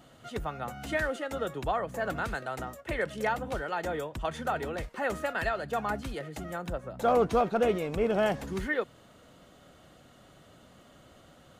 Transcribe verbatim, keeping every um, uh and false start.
细方刚，鲜肉鲜度的肚包肉塞得满满当当，配着皮夹子或者辣椒油，好吃到流泪。还有塞满料的椒麻鸡也是新疆特色。这肉主要可带劲，美得很。主食有。